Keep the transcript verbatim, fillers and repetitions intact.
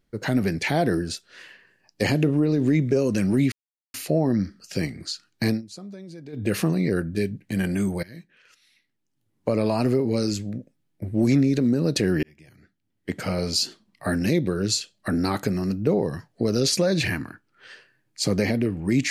kind of in tatters, they had to really rebuild and reform things. And some things they did differently or did in a new way. But a lot of it was, we need a military again because our neighbors are knocking on the door with a sledgehammer. So they had to retrain